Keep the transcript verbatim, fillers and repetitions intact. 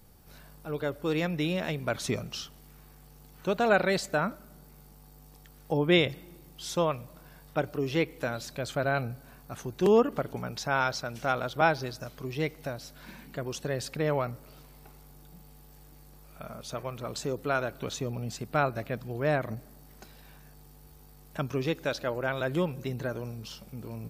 a el que podríem dir a inversions. Tota la resta o bé són per projectes que es faran a futur, per començar a assentar les bases de projectes que vostès creuen segons el seu pla d'actuació municipal d'aquest govern, en projectes que veuran la llum dintre d'uns